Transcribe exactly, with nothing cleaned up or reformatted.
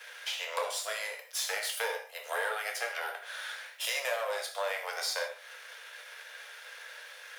He mostly stays fit. He rarely gets injured. He now is playing with a set